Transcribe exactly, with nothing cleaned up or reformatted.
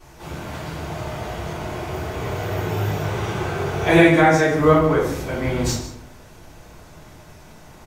And then guys I grew up with, I mean,